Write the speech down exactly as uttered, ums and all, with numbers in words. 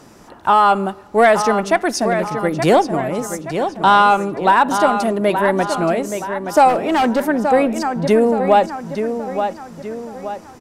Um, whereas German um, Shepherds tend to make a great deal of noise. noise. Um, labs don't tend to make very much noise. So, you know, different breeds do what do what do what.